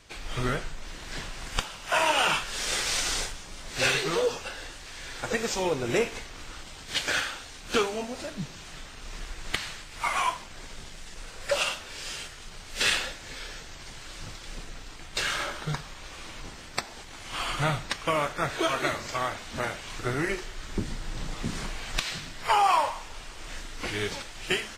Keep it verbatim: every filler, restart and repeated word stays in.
Okay. Ah. There you go. I think it's all in the leg. Do it one more time. No, all right, no, all right, no, all right, all right. Okay, ready? Oh! Good. Keep.